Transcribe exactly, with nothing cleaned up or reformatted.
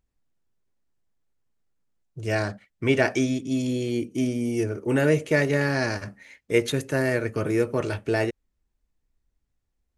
Ya, mira, y, y, y una vez que haya hecho este recorrido por las playas,